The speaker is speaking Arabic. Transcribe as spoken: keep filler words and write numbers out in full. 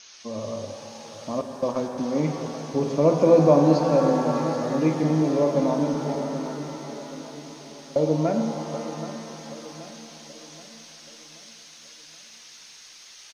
معرفش صراحة اسمه ايه، واتفرجت برضه على النسخة الأمريكي منه اللي هو كان عامل ايرون مان.